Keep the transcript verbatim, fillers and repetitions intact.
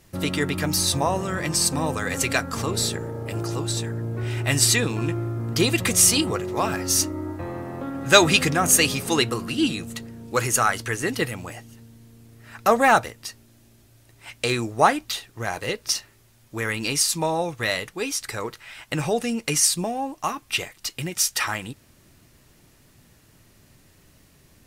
The figure becomes smaller and smaller as it got closer and closer, and soon David could see what it was, though he could not say he fully believed what his eyes presented him with. A rabbit. A white rabbit, wearing a small red waistcoat and holding a small object in its tiny